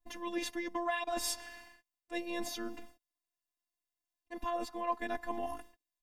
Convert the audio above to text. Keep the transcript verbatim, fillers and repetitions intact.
to release for you Barabbas? They answered. And Pilate's going, okay, now come on.